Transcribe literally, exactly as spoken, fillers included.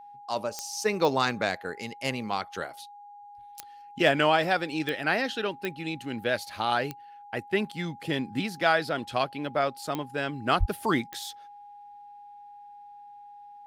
of a single linebacker in any mock drafts. Yeah, no, I haven't either. And I actually don't think you need to invest high. I think you can, these guys I'm talking about, some of them, not the freaks,